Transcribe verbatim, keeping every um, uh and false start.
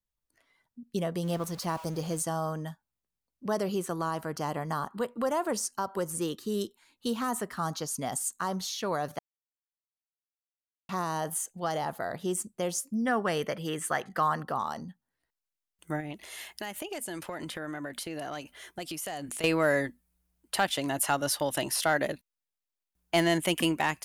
you know, being able to tap into his own, whether he's alive or dead or not, Wh- whatever's up with Zeke, he, he has a consciousness. I'm sure of that. Paths, whatever. He's, there's no way that he's like gone, gone. Right. And I think it's important to remember too, that like, like you said, they were touching. That's how this whole thing started. And then thinking back